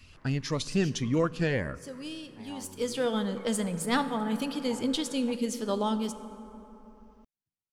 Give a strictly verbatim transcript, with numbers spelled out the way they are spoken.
I entrust him to your care. So we used Israel as an example, and I think it is interesting because for the longest